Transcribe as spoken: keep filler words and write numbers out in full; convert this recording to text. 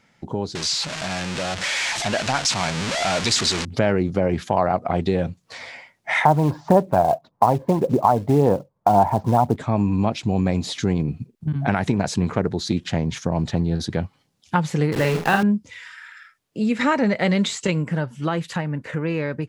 causes. And, uh, and at that time, uh, this was a very, very far out idea. Having said that, I think that the idea uh, has now become much more mainstream. Mm. And I think that's an incredible sea change from ten years ago. Absolutely. Um, you've had an, an interesting kind of lifetime and career,